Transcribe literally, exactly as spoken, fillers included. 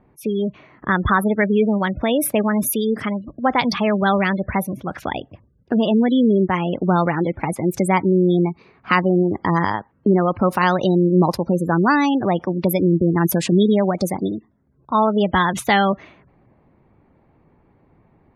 see um, positive reviews in one place. They want to see kind of what that entire well-rounded presence looks like. Okay, and what do you mean by well-rounded presence? Does that mean having uh, you know, a profile in multiple places online? Like, does it mean being on social media? What does that mean? All of the above. So